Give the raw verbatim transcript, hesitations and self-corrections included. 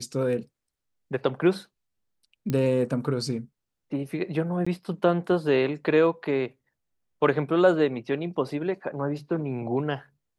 visto de él. ¿De Tom Cruise? De Tom Cruise, sí. Sí, fíjate, yo no he visto tantas de él, creo que, por ejemplo, las de Misión Imposible, no he visto ninguna.